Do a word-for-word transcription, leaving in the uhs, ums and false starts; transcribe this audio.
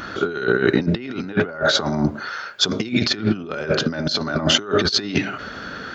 øh, en del netværk, som, som ikke tilbyder, at man som annoncør kan se